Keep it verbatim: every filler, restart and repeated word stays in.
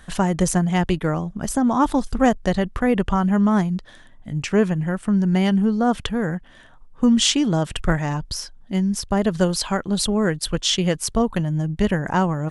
terrified this unhappy girl by some awful threat that had preyed upon her mind, and driven her from the man who loved her, whom she loved perhaps, in spite of those heartless words which she had spoken in the bitter hour of